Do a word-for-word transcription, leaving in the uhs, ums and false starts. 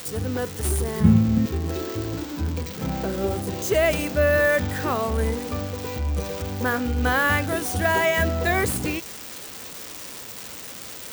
Rhythm up the sound of the jaybird calling. My mind grows dry and thirsty.